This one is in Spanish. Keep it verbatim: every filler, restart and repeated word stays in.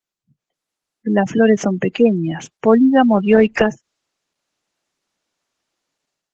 Las flores son pequeñas, polígamo-dioicas.